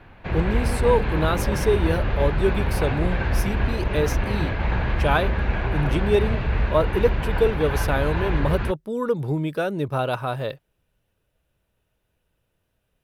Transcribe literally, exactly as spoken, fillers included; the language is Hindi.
उन्नीस सौ उनासी से यह औद्योगिक समूह सीपीएसई चाय, इंजीनियरिंग और इलेक्ट्रिकल व्यवसायों में महत्वपूर्ण भूमिका निभा रहा है।